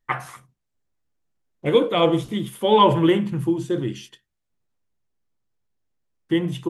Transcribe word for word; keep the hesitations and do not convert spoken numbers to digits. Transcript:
Na gut, da habe ich dich voll auf dem linken Fuß erwischt. Finde ich gut.